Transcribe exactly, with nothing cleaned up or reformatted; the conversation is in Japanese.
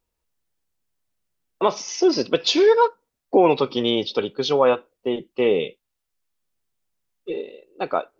まあ、そうですね。まあ、中学校の時にちょっと陸上はやっていて、えーなんか、